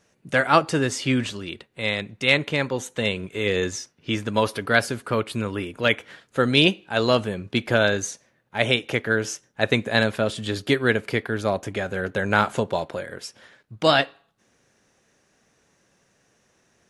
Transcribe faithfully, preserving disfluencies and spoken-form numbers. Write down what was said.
they're out to this huge lead, and Dan Campbell's thing is he's the most aggressive coach in the league. Like, for me, I love him because I hate kickers. I think the N F L should just get rid of kickers altogether. They're not football players. But